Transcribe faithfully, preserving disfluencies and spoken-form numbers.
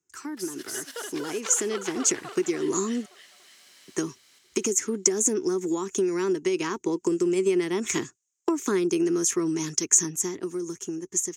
Card member, life's an adventure with your long... Because who doesn't love walking around the Big Apple con tu media naranja? Or finding the most romantic sunset overlooking the Pacific...